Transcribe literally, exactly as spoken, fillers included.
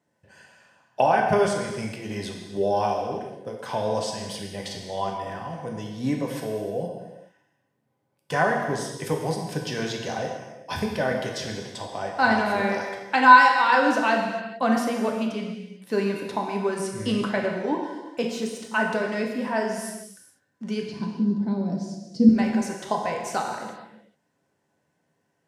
I personally think it is wild that Kohler seems to be next in line now, when the year before, Garrick was, if it wasn't for Jersey Gate, I think Garrick gets you into the top eight. I know. And I, I was, I honestly, what he did filling in for Tommy was mm. incredible. It's just, I don't know if he has the attacking prowess to make us a top eight side.